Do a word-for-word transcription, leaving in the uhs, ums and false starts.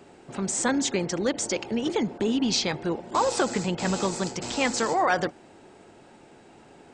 from sunscreen to lipstick and even baby shampoo also contain chemicals linked to cancer or other